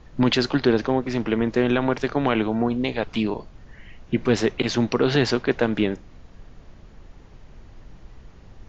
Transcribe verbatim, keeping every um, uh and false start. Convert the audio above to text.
Muchas culturas como que simplemente ven la muerte como algo muy negativo y pues e- es un proceso que también